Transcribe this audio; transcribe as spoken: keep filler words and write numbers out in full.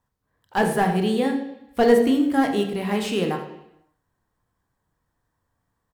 الظاہریہ فلسطین کا ایک رہائشی علاقہ